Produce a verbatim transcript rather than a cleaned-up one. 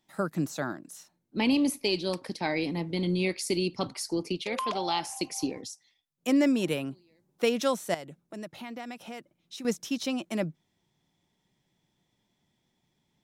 her concerns. My name is Thejal Katari, and I've been a New York City public school teacher for the last six years. In the meeting, Thejal said when the pandemic hit, she was teaching in a